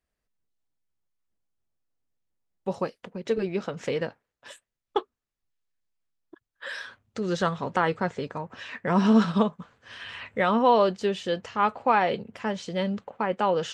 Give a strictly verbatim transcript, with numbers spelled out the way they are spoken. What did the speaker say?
不会不会，这个鱼很肥的，肚子上好大一块肥膏，然后然后就是它快看时间快到的时